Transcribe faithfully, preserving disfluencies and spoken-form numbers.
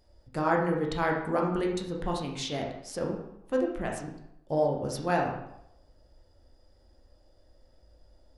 Gardner retired grumbling to the potting shed, so, for the present, all was well.